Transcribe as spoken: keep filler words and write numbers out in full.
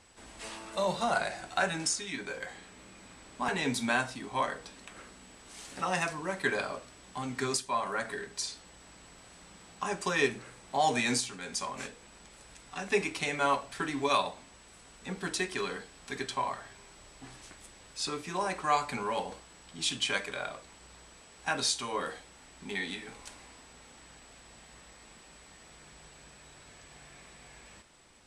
Oh hi, I didn't see you there. My name's Matthew Hart, and I have a record out on Ghostpaw Records. I played all the instruments on it. I think it came out pretty well, in particular the guitar. So if you like rock and roll, you should check it out at a store near you.